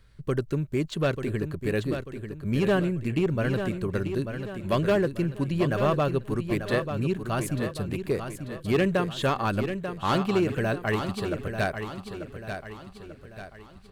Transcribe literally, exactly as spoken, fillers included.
படுத்தும் பேச்சுவார்த்தைகளுக்குப் பிறகு, மீரானின் திடீர் மரணத்தைத் தொடர்ந்து வங்காளத்தின் புதிய நவாபாக பொறுப்பேற்ற மீர் காசிமை சந்திக்க இரண்டாம் ஷா ஆலம் ஆங்கிலேயர்களால் அழைத்துச் செல்லப்பட்டார்.